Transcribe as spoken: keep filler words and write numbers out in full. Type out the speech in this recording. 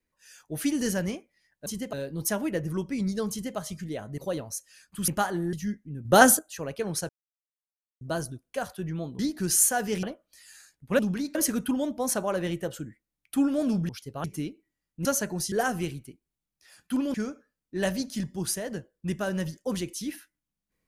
Au fil des années, notre cerveau il a développé une identité particulière, des croyances. Tout ce n'est pas une base sur laquelle on s'appuie, une base de carte du monde. On dit que sa vérité, le problème d'oubli, c'est que tout le monde pense avoir la vérité absolue. Tout le monde oublie. Je t'ai parlé de vérité, donc ça, ça consiste la vérité. Tout le monde que la vie qu'il possède n'est pas un avis objectif,